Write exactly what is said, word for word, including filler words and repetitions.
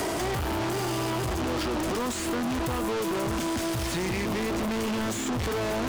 Может, просто непогода теребит меня с утра.